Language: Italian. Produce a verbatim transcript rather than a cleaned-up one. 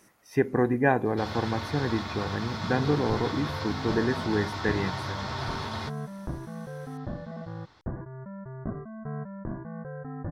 Si è prodigato alla formazione dei giovani dando loro il frutto delle sue esperienze.